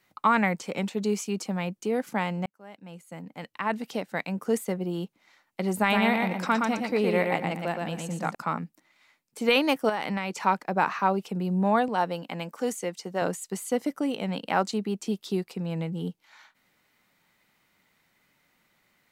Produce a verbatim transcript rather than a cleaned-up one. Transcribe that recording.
honored to introduce you to my dear friend, Nicolette Mason, an advocate for inclusivity, a designer, designer and a content, content creator at nicolette mason dot com. Today, Nicolette and I talk about how we can be more loving and inclusive to those specifically in the L G B T Q community.